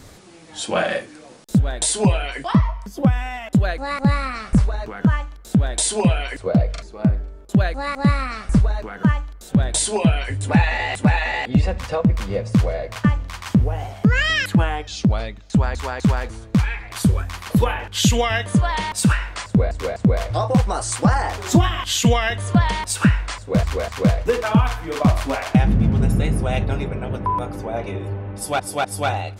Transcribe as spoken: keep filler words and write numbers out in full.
Swag. Swag. Swag. Swag. Swag. Swag. Swag. Swag. Swag. Swag. Swag. Swag. Swag. Swag. Swag. Swag. Swag. You just have to tell people you have swag. Swag. Swag. Swag. Swag. Swag. Swag. Swag. Swag. Swag. Swag. Swag. Swag. Swag. Swag. Pop off my swag. Swag. Swag. Swag. Swag. Swag. Swag. Swag. Look how I feel about swag. Half the people that say swag don't even know what the fuck swag is. Swag. Swag. Swag.